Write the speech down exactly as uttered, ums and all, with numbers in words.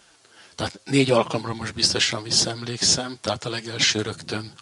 Tehát négy alkalomra most biztosan visszaemlékszem, tehát a legelső rögtön